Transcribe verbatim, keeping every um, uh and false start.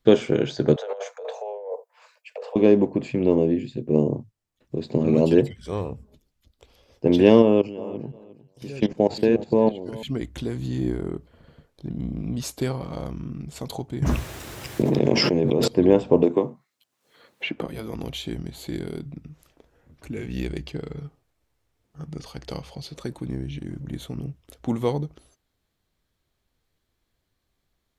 Toi, je, je sais pas, tellement, je suis pas trop, j'ai pas trop regardé beaucoup de films dans ma vie, je sais pas, où t'en as Moi, regardé. quelques-uns, hein. T'aimes bien, Quel- euh, en général, les films français, toi? Le ou- film avec Clavier, euh, les mystères à euh, Saint-Tropez. Euh, Je connais pas, c'était bien, ça parle de quoi? J'ai pas regardé en entier, mais c'est euh, Clavier avec euh, un autre acteur français très connu, mais j'ai oublié son nom. Boulevard.